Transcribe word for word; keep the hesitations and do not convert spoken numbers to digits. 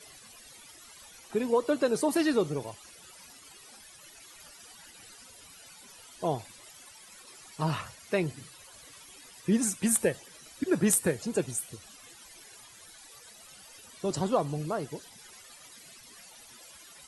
그리고 어떨 때는 소세지도 들어가. 어. 아, 땡. 비슷, 비슷해. 근데 비슷해. 진짜 비슷해. 너 자주 안 먹나, 이거?